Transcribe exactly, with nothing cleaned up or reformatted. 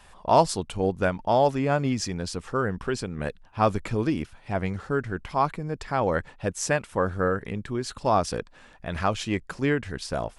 also told them all the uneasiness of her imprisonment, how the Caliph, having heard her talk in the tower, had sent for her into his closet, and how she had cleared herself,